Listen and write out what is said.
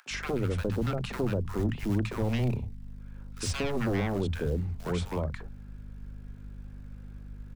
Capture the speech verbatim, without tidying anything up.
Because if I did not kill that brute, he would kill me. The soul of the law was dead, worse luck.